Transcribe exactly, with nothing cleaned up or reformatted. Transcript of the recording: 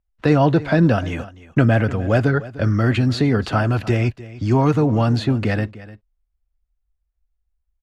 They all depend on you. No matter the weather, emergency, or time of day, you're the ones who get it.